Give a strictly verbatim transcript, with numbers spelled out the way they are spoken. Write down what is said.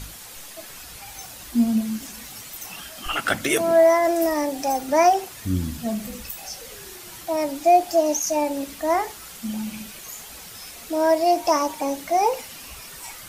కట్టి డెబ్బై రద్దు చేశాక మోరీ తాతకు